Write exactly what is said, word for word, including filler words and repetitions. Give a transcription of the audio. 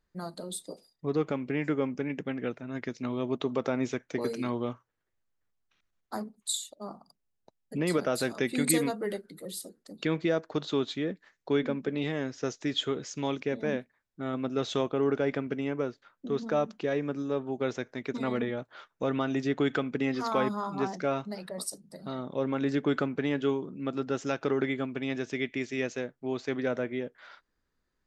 ना होता उसको। वो तो कंपनी टू कंपनी डिपेंड करता है ना कितना होगा, वो तो बता नहीं सकते कितना कोई। होगा। अच्छा। नहीं अच्छा बता अच्छा, सकते क्योंकि फ्यूचर का प्रिडिक्ट कर सकते हैं। क्योंकि आप खुद सोचिए, कोई कंपनी है सस्ती, स्मॉल कैप है, हम्म अ, मतलब सौ करोड़ का ही कंपनी है बस, तो उसका आप हम्म क्या ही मतलब वो कर सकते हैं कितना हम्म। बढ़ेगा। और मान लीजिए कोई कंपनी है जिसको हाँ आई हाँ हाँ, जिसका नहीं कर सकते। हाँ, और मान लीजिए कोई कंपनी है जो मतलब दस लाख करोड़ की कंपनी है, जैसे कि टी सी एस है, वो उससे भी ज्यादा की है,